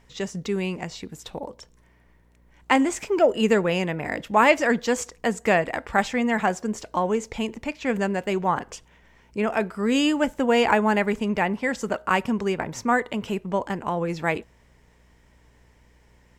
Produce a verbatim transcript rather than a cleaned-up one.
just doing as she was told. And this can go either way in a marriage. Wives are just as good at pressuring their husbands to always paint the picture of them that they want. You know, agree with the way I want everything done here so that I can believe I'm smart and capable and always right.